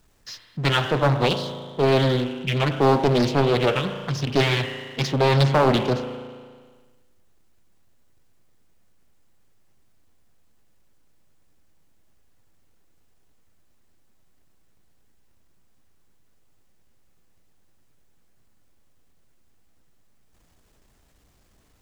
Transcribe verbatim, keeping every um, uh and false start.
The Last of Us dos, el primer juego que me hizo llorar, así que es uno de mis favoritos.